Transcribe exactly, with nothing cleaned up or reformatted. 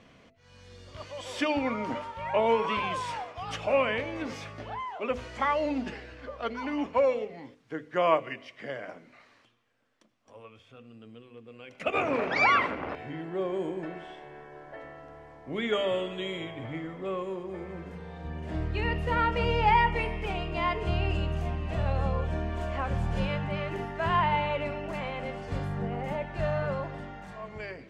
Soon, all these toys will have found a new home. The garbage can. All of a sudden, in the middle of the night, kaboom! Heroes. We all need heroes. You taught me everything I need to know. How to stand and fight and when it's just let go. Only